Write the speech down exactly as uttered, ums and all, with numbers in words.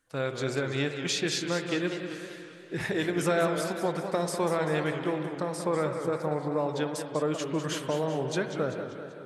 Dayanacağız yani yetmiş yaşına gelip elimiz ayağımız tutmadıktan sonra hani emekli olduktan sonra zaten orada da alacağımız para üç kuruş falan olacak da